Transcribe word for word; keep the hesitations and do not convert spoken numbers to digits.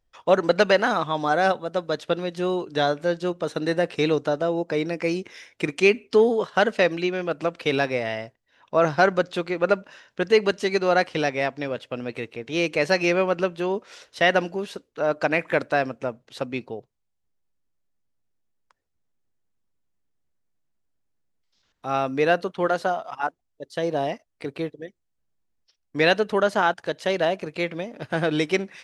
और मतलब है ना, हमारा मतलब बचपन में जो ज्यादातर जो पसंदीदा खेल होता था वो कहीं ना कहीं क्रिकेट तो हर फैमिली में मतलब खेला गया है। और हर बच्चों के मतलब प्रत्येक बच्चे के द्वारा खेला गया है अपने बचपन में क्रिकेट। ये एक ऐसा गेम है मतलब जो शायद हमको कनेक्ट करता है मतलब सभी को। आ, मेरा तो थोड़ा सा हाथ अच्छा ही रहा है क्रिकेट में। मेरा तो थोड़ा सा हाथ कच्चा ही रहा है क्रिकेट में लेकिन